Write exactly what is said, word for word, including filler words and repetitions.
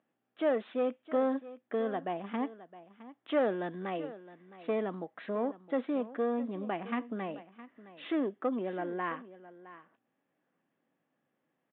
这些歌,歌là bài hát,這là này, sẽ là một số,這些歌những bài hát này, sư có nghĩa là là.